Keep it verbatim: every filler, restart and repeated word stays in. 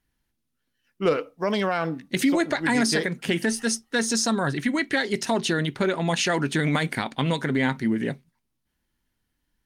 Look, running around. If you whip out, hang on a second, dick. Keith. Let's, let's, let's just summarize. If you whip out your todger and you put it on my shoulder during makeup, I'm not going to be happy with you.